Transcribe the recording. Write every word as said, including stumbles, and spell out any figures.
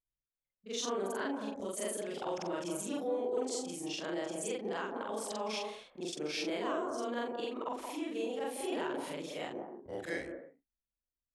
Wir schauen uns an, wie Prozesse durch Automatisierung und diesen standardisierten Datenaustausch nicht nur schneller, sondern eben auch viel weniger fehleranfällig werden. Okay.